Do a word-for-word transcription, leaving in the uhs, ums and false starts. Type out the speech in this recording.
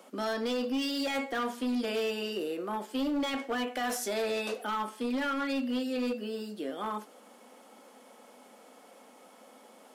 Mon aiguille est enfilée, mon fil n'est point cassé, enfilant l'aiguille, l'aiguille, enfilant.